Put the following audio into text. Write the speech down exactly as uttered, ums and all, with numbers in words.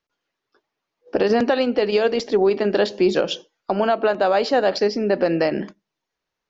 Presenta l'interior distribuït en tres pisos, amb una planta baixa d'accés independent.